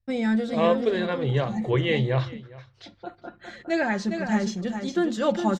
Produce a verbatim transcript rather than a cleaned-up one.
不一样，就是一啊，个是不能像他们一样，国宴一样。那个还是不太行，就一顿只有泡